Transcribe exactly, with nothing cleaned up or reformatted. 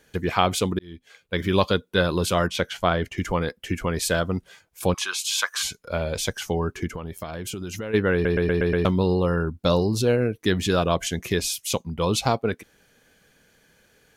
If you have somebody, like if you look at uh, Lazard six five, two twenty, two twenty-seven, Funchess six four, two twenty-five. So there's very, very, very, very similar builds there. It gives you that option in case something does happen.